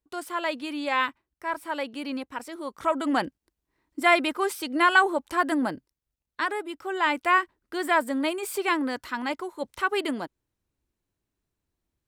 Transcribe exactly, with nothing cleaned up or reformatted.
Auto सालायगिरिया car सालायगिरिनि फारसे होख्रावदोंमोन, जाय बिखौ सिगनालाव होबथादोंमोन आरो बिखौ लाइटआ गोजा जोंनायनि सिगांनो थांनायखौ होबथाफैदोंमोन।